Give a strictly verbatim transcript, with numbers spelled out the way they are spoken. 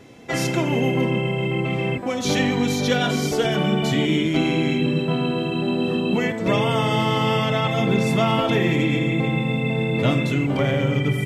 School when she was just seventeen, we'd ride out of this valley down to where the